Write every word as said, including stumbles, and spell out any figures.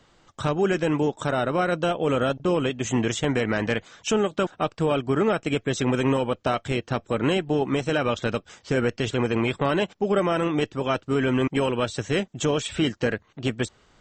Kabul eden bu kararı barada olara doly düşündürüşen bermendir. Şonlukda aktual gurun atly gepleşigimiziň nobatdaky tapgyryny bu mesele başladyk. Söhbetdeşligimiziň mehmany bu guramanyň metbugat bölüminiň ýol başçysy Josh Filter gibi.